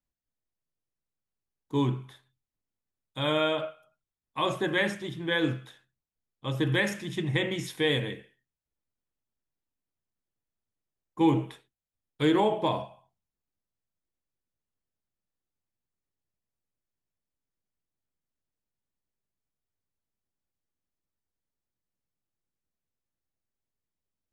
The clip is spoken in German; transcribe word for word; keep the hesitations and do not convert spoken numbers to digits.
Gut. Äh, aus der westlichen Welt, aus der westlichen Hemisphäre. Gut. Europa,